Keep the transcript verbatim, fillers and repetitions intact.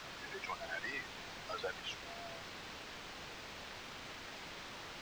nelle regionali basati su